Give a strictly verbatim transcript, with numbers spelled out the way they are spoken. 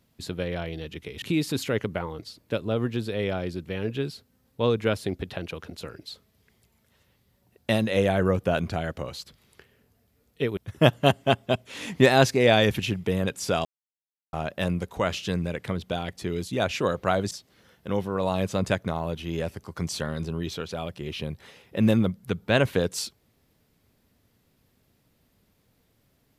use of A I in education. Key is to strike a balance that leverages A I's advantages while addressing potential concerns. And A I wrote that entire post. It would. You ask A I if it should ban itself, uh, and the question that it comes back to is, yeah, sure, privacy and over-reliance on technology, ethical concerns, and resource allocation. And then the, the benefits